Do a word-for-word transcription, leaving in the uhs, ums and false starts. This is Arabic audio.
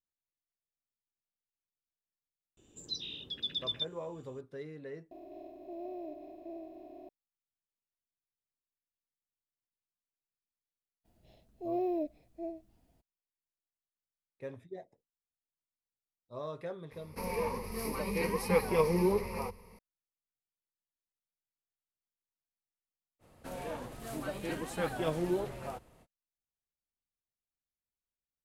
طب حلو قوي. طب انت ايه لقيت؟ اه كان في. اه كمل كمل. Certi avuno. Certi avuno.